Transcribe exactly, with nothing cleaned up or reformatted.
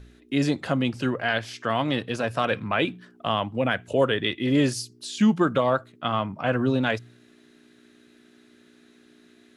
isn't coming through as strong as I thought it might. Um, when I poured it, it, it is super dark. Um, I had a really nice